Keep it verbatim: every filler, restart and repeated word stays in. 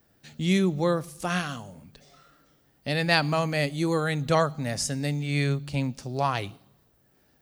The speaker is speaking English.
You were found. And in that moment, you were in darkness, and then you came to light.